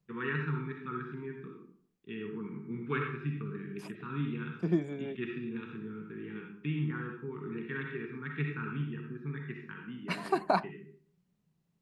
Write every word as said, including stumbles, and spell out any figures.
que vayas a un establecimiento, eh, bueno, un puestecito de, de quesadillas, sí, sí, y que si la señora te diga, tinga de pollo, y le quiera quieres una quesadilla, pues una quesadilla.